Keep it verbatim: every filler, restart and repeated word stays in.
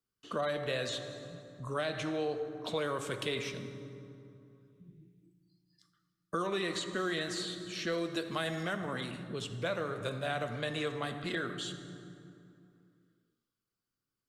described as gradual clarification. Early experience showed that my memory was better than that of many of my peers.